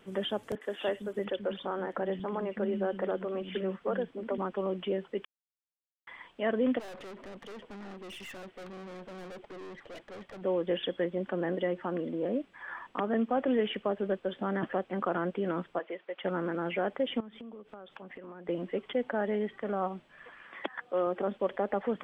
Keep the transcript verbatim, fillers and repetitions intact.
de șapte sute șaisprezece persoane care sunt monitorizate la domiciliu fără simptomatologie specifică, iar dintre acestea trei sute nouăzeci și șase vin din zonele cu risc, iar peste douăzeci reprezintă membri ai familiei. Avem patruzeci și patru de persoane aflate în carantină în spații special amenajate și un singur caz confirmat de infecție care este la uh, transportat, a fost